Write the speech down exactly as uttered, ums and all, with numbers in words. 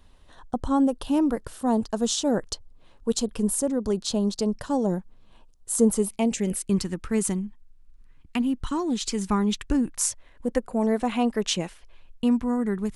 upon the cambric front of a shirt, which had considerably changed in color since his entrance into the prison, and he polished his varnished boots with the corner of a handkerchief embroidered with